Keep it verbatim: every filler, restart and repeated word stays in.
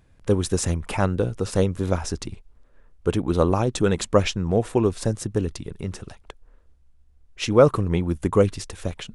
There was the same candour, the same vivacity, but it was allied to an expression more full of sensibility and intellect. She welcomed me with the greatest affection.